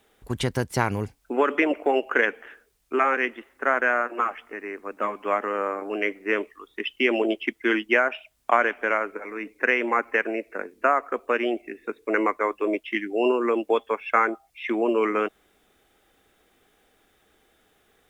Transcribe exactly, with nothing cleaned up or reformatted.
cu cetățeanul? Vorbim concret. La înregistrarea nașterii, vă dau doar un exemplu. Se știe, municipiul Iași are pe raza lui trei maternități. Dacă părinții, să spunem, aveau domiciliu, unul în Botoșani și unul în